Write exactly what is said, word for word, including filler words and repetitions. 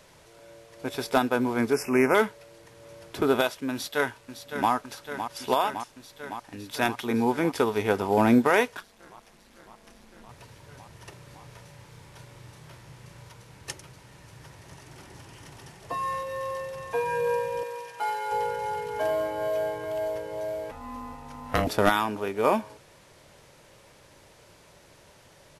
which is done by moving this lever to the Westminster marked slot and gently moving till we hear the warning brake. And around we go.